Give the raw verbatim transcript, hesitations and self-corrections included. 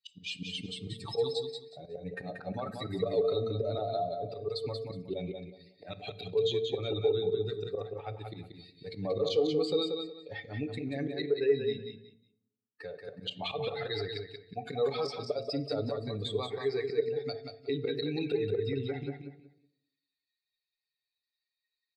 مش مش مش مفتي خالص يعني كماركتنج بقى والكلام ده. انا انت براس ماركتنج يعني يعني انا بحط البادجت وانا اللي بقول البرودكت راح لحد فيه، لكن ما اقدرش اقول مثلا احنا ممكن نعمل ايه بدائل دي مش محضر حاجه زي كده. ممكن اروح اسال بقى التيم بتاع الماركتنج المسؤول عن حاجه زي كده، احنا ايه البديل المنتج البديل اللي احنا